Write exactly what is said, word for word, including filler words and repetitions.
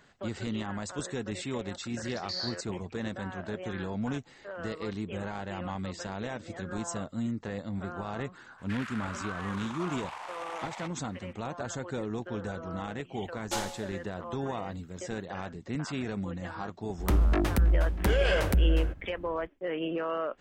Yevhenia a mai spus că, deși o decizie a Curții Europene pentru Drepturile Omului de eliberare a mamei sale ar fi trebuit să intre în vigoare în ultima zi a lunii iulie, asta nu s-a întâmplat, așa că locul de adunare, cu ocazia celei de-a doua aniversări a detenției, rămâne Harkovul.